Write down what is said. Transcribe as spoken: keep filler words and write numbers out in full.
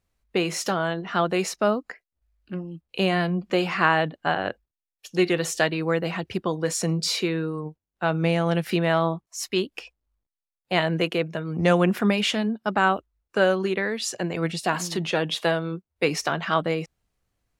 based on how they spoke. Mm. And they had a, they did a study where they had people listen to a male and a female speak, and they gave them no information about the leaders, and they were just asked mm. to judge them based on how they